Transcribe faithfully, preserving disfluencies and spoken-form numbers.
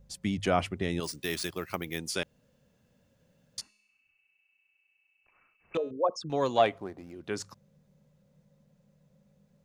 Speed, Josh McDaniels, and Dave Ziegler coming in saying. So what's more likely to you? Does